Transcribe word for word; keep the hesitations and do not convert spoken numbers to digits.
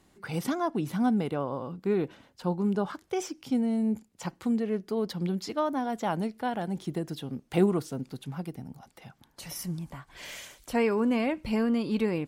괴상하고 이상한 매력을 조금 더 확대시키는 작품들을 또 점점 찍어나가지 않을까라는 기대도 좀 배우로서는 또 좀 하게 되는 것 같아요. 좋습니다. 저희 오늘 배우는 일요일